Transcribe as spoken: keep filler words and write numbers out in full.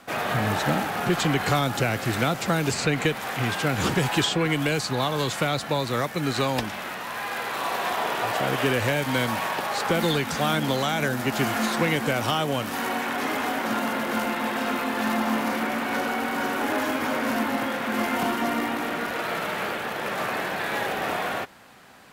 And he's not pitching to contact. He's not trying to sink it. He's trying to make you swing and miss. And a lot of those fastballs are up in the zone. Try to get ahead and then steadily climb the ladder and get you to swing at that high one.